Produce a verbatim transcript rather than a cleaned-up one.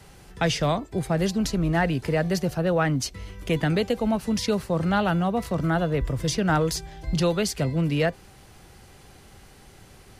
Això ho fa des d'un seminari creat des de fa deu anys, que també té com a funció fornar la nova fornada de professionals joves que algun dia